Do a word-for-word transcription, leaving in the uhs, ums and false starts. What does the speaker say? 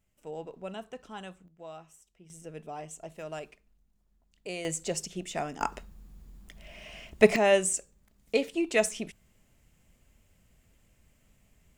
for, but one of the kind of worst pieces of advice I feel like is just to keep showing up. Because if you just keep